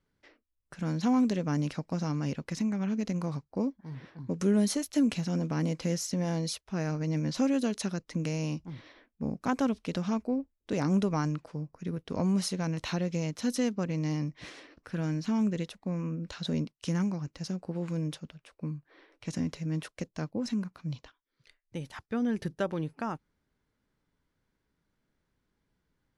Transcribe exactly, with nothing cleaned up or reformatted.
그런 상황들을 많이 겪어서 아마 이렇게 생각을 하게 된 것 같고 음, 음. 뭐 물론 시스템 개선은 많이 됐으면 싶어요. 왜냐면 서류 절차 같은 게 뭐 음. 까다롭기도 하고 또 양도 많고 그리고 또 업무 시간을 다르게 차지해버리는 그런 상황들이 조금 다소 있긴 한 것 같아서 그 부분은 저도 조금 개선이 되면 좋겠다고 생각합니다. 네, 답변을 듣다 보니까